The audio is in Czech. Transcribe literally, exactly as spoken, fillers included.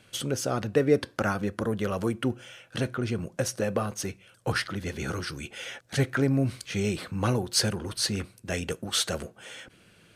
osmdesát devět právě porodila Vojtu, řekl, že mu estébáci ošklivě vyhrožují. Řekli mu, že jejich malou dceru Lucii dají do ústavu.